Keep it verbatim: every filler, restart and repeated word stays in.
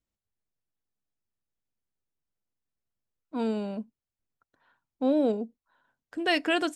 어. 어. 근데 그래도